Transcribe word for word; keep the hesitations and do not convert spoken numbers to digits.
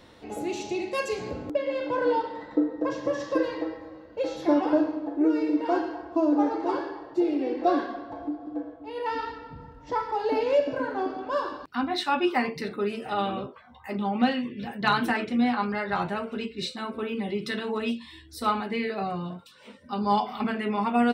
সৃষ্টির কাছে বেরিয়ে পড়ল ফসফস করে ইস্কামত রুইবাদ হরকত জিরেবাদ এরা সকলেই প্রণম্য। আমরা সবই ক্যারেক্টার করি। নর্মাল ডান্স আইটেমে আমরা রাধাও করি, কৃষ্ণাও করি, নারিটারও করি। সো আমাদের আমাদের মহাভারত